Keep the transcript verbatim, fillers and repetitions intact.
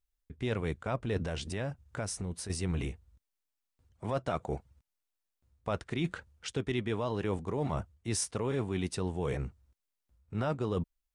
Первые капли дождя коснутся земли. В атаку! Под крик, что перебивал рев грома, из строя вылетел воин. Наголо